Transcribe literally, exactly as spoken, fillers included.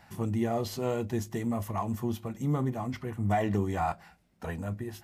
von dir aus äh, das Thema Frauenfußball immer wieder ansprechen, weil du ja Trainer bist.